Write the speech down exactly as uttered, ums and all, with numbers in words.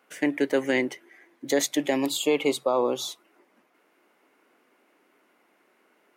off into the wind just to demonstrate his powers.